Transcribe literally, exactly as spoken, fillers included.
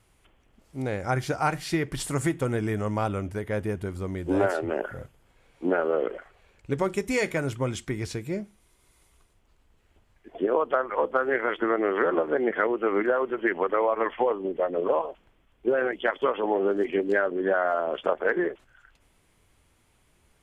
Ναι, άρχισε, άρχισε η επιστροφή των Ελλήνων μάλλον τη δεκαετία του εβδομήντα. Ναι, έτσι. ναι, ναι, ναι, βέβαια. Λοιπόν, και τι έκανες μόλις πήγες εκεί? Και όταν, όταν ήρθα στη Βενεζουέλα δεν είχα ούτε δουλειά ούτε τίποτα. Ο αδελφός μου ήταν εδώ. Δεν, και αυτός όμως δεν είχε μια δουλειά σταθερή.